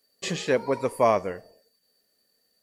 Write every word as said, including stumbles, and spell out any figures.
relationship with the Father.